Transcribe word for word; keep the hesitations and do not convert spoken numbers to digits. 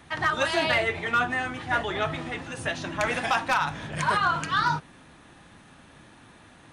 That Listen, way. babe, you're not Naomi Campbell. You're not being paid for the session. Hurry the fuck up. Oh, I'll